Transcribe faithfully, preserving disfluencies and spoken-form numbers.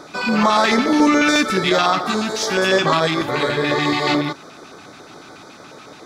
mai mult de atât ce mai vrei.